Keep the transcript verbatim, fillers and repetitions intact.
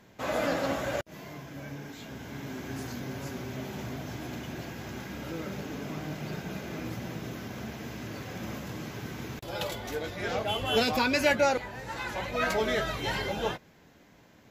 सामने से हटो। बोलिए।